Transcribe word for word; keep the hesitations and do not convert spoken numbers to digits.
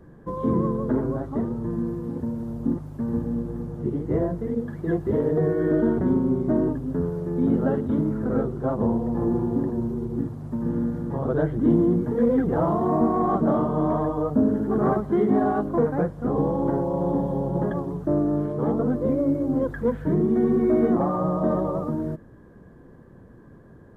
Приветы все пели и затих разговор. Подожди, ребята, рассеят костров, чтобы ты не спешила.